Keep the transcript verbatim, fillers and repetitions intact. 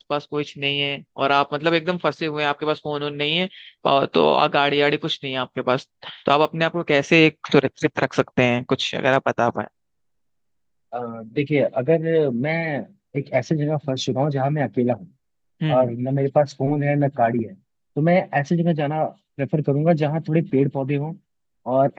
पास कुछ नहीं है और आप मतलब एकदम फंसे हुए हैं, आपके पास फोन वोन नहीं है और तो और गाड़ी वाड़ी कुछ नहीं है आपके पास, तो आप अपने आप को कैसे एक सुरक्षित रख सकते हैं, कुछ अगर आप बता पाए। अ, देखिए, अगर मैं एक ऐसी जगह फंस चुका हूँ जहाँ मैं अकेला हूँ और हम्म। न मेरे पास फोन है न गाड़ी है, तो मैं ऐसी जगह जाना प्रेफर करूंगा जहाँ थोड़े पेड़ पौधे हों और